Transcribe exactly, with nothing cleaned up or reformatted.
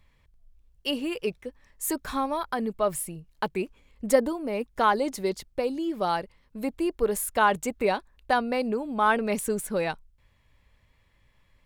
ਇਹ ਇੱਕ ਸੁਖਾਵਾਂ ਅਨੁਭਵ ਸੀ ਅਤੇ ਜਦੋਂ ਮੈਂ ਕਾਲਜ ਵਿੱਚ ਪਹਿਲੀ ਵਾਰ ਵਿੱਤੀ ਪੁਰਸਕਾਰ ਜਿੱਤਿਆ ਤਾਂ ਮੈਨੂੰ ਮਾਣ ਮਹਿਸੂਸ ਹੋਇਆ।